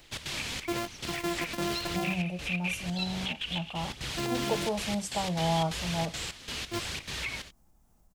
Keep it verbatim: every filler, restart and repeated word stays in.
うんできますね。なんかもっと挑戦したいのはその